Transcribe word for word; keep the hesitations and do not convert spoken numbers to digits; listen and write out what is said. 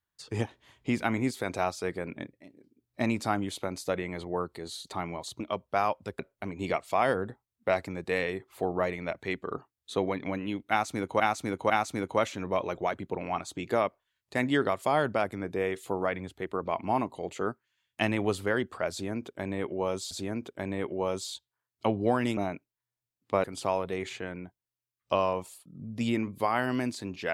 Yeah, he's. I mean, he's fantastic, and, and any time you spend studying his work is time well spent. About the, I mean, he got fired back in the day for writing that paper. So when when you ask me the ask me the ask me the question about like why people don't want to speak up, Tanguy got fired back in the day for writing his paper about monoculture, and it was very prescient, and it was prescient, and it was a warning, but consolidation of the environments in general.